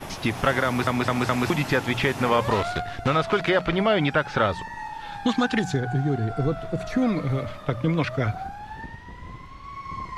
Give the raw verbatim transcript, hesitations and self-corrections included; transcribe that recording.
программы «Самый-самый-самый» будете отвечать на вопросы. Но, насколько я понимаю, не так сразу. Ну, смотрите, Юрий, вот в чем, так немножко